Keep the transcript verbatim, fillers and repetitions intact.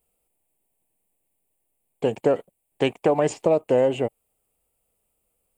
Tem que ter, tem que ter uma estratégia.